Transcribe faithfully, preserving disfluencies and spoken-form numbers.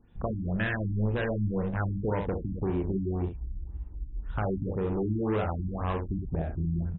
ก็หัวหน้ามูจะมวยทำตัวปกติดีใครจะไปรู้ว่าเราคิดแบบนี้